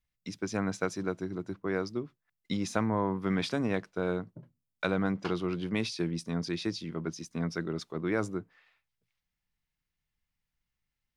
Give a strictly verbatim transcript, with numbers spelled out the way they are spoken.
i specjalne stacje dla tych, dla tych pojazdów. I samo wymyślenie, jak te elementy rozłożyć w mieście, w istniejącej sieci wobec istniejącego rozkładu jazdy,